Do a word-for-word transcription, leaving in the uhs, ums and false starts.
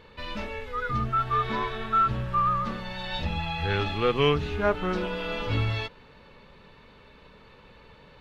His little shepherd